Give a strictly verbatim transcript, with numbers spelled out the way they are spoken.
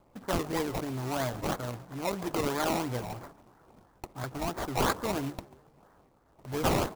It's the other thing away. So in order to get around that, I can actually spin this